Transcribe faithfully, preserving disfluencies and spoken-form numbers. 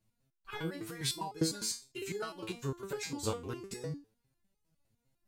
Hiring for your small business? If you're not looking for professionals on LinkedIn,